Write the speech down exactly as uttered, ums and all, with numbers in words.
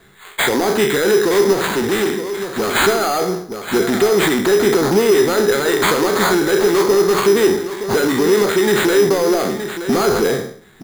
שמעתי כאלה קולות מפחידים, ועכשיו, ופתאום שהיטאתי את אוזני, הבנתי, הרי שמעתי שזה בעצם לא קולות מפחידים, זה הניגונים הכי נפלאים בעולם. מה זה?